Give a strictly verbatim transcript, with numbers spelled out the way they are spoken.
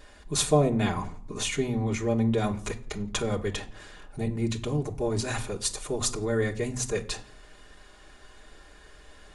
was fine now, but the stream was running down thick and turbid, and it needed all the boy's efforts to force the wherry against it.